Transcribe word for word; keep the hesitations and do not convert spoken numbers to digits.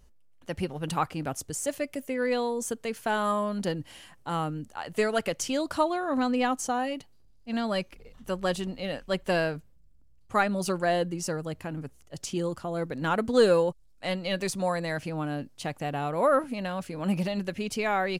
that people have been talking about specific ethereals that they found, and um, they're like a teal color around the outside. You know, like the legend, like the primals are red. These are like kind of a, a teal color, but not a blue. And you know, there's more in there if you want to check that out, or you know, if you want to get into the P T R, you